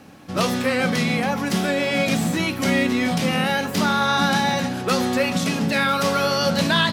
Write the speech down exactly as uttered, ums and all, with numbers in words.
Love can be everything, a secret you can find. Love takes you down a road that not